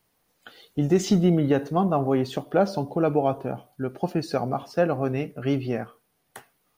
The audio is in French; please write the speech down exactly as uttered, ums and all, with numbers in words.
Il décide immédiatement d'envoyer sur place son collaborateur, le professeur Marcel-René Rivière.